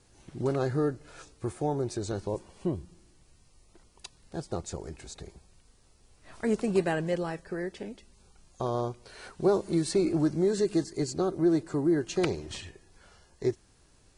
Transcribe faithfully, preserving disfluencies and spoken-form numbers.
When I heard performances, I thought, hmm, that's not so interesting. Are you thinking about a midlife career change? Uh, well, you see, with music, it's, it's not really career change. It,